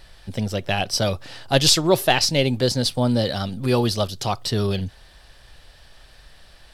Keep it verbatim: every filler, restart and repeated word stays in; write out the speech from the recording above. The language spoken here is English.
and things like that. So uh, just a real fascinating business, one that um, we always love to talk to. And